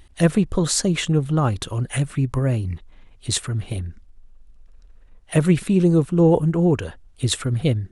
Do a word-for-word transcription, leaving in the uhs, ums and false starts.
Every pulsation of light on every brain is from him. Every feeling of law and order is from him.